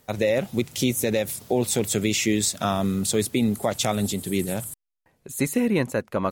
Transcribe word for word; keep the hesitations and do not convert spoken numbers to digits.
are there with kids that have all sorts of issues. Um, so it's been quite challenging to be there. Caesarean said ka